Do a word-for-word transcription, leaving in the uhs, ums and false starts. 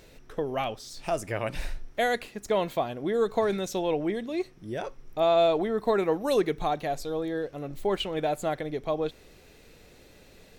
Krause. How's it going? Eric, it's going fine. We were recording this a little weirdly. Yep. Uh, we recorded a really good podcast earlier, and unfortunately that's not going to get published.